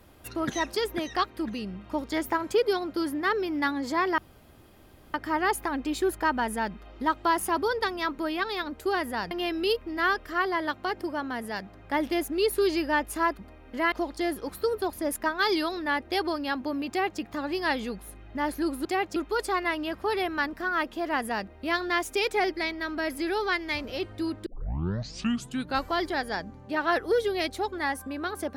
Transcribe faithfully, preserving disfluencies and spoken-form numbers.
Captures ne kaktubin. Korjes tang tidyong tuz namin nang jala. Karas tang tissues ka bazad. Lakpa sabon tang yang poyang yang tuazad. Nge mik na kala lakpa tuga mazad. Kaltes mi sujiga chat. Ra korjes ukstung zokses kangal yung na tebong yang po mitar chik tagringa juks. Nas luk zutar churpo chana nge kore man kanga kerazad. Yang na state helpline number zero one nine eight two two. Ka call chazad. Yagar ujunge chok nas mimang se